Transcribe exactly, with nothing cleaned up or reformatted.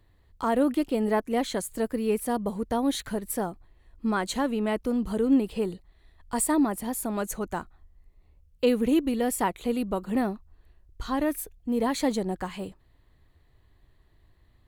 आरोग्य केंद्रातल्या शस्त्रक्रियेचा बहुतांश खर्च माझ्या विम्यातून भरून निघेल असा माझा समज होता. एवढी बिलं साठलेली बघणं फारच निराशाजनक आहे.